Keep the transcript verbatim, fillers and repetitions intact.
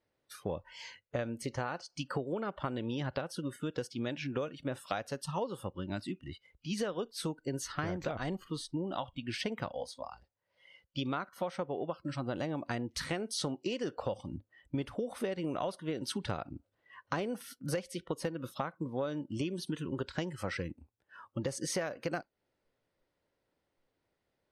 vor. Ähm, Zitat: Die Corona-Pandemie hat dazu geführt, dass die Menschen deutlich mehr Freizeit zu Hause verbringen als üblich. Dieser Rückzug ins Heim ja, beeinflusst nun auch die Geschenkeauswahl. Die Marktforscher beobachten schon seit längerem einen Trend zum Edelkochen mit hochwertigen und ausgewählten Zutaten. einundsechzig Prozent der Befragten wollen Lebensmittel und Getränke verschenken. Und das ist ja genau...